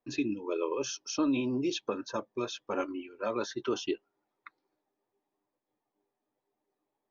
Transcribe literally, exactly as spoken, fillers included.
Els plans innovadors són indispensables per a millorar la situació.